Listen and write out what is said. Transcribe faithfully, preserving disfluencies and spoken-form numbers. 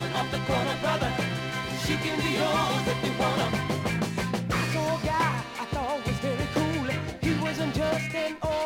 Off the corner, brother, she can be yours if you wanna. I saw a guy I thought was very cool. He wasn't just an old